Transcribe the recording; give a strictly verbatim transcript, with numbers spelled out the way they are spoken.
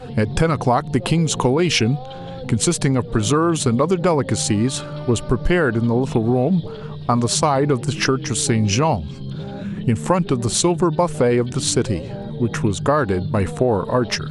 At ten o'clock, the king's collation, consisting of preserves and other delicacies, was prepared in the little room on the side of the Church of Saint Jean, in front of the silver buffet of the city, which was guarded by four archers.